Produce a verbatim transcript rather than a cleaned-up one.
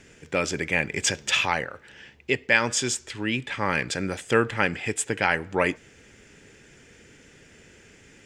It does it again. It's a tire. It bounces three times, and the third time hits the guy right